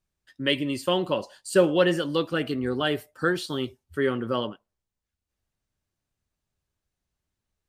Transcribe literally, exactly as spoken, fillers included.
making these phone calls. So what does it look like in your life personally for your own development?